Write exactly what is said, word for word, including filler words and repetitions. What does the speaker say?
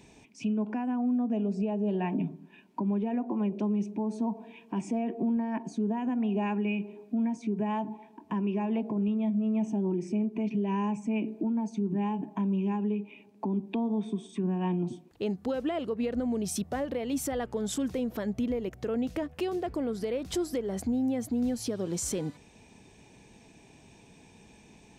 sino cada uno de los días del año. Como ya lo comentó mi esposo, hacer una ciudad amigable, una ciudad amigable con niñas, niñas, adolescentes, la hace una ciudad amigable con todos sus ciudadanos. En Puebla, el gobierno municipal realiza la consulta infantil electrónica ¿Qué onda con los derechos de las niñas, niños y adolescentes?